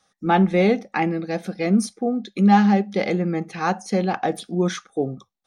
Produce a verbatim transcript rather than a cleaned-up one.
Man wählt einen Referenzpunkt innerhalb der Elementarzelle als Ursprung.